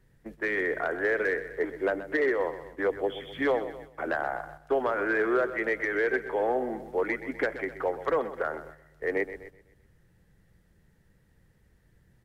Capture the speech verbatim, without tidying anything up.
Ayer el planteo de oposición a la toma de deuda tiene que ver con políticas que confrontan en el